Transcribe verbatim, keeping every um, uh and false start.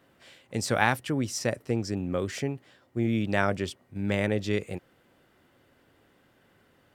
And so after we set things in motion, we now just manage it and